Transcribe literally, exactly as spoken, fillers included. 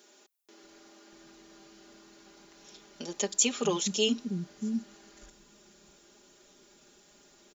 детектив русский